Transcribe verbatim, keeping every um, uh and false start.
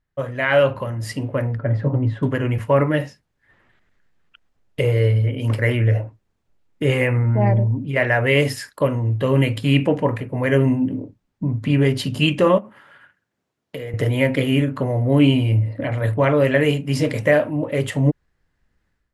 los lados con, cincuenta con esos uni- super uniformes, eh, increíble. Claro. Em, y a la vez con todo un equipo, porque como era un, un pibe chiquito, eh, tenía que ir como muy al resguardo del área. Y dice que está mu- hecho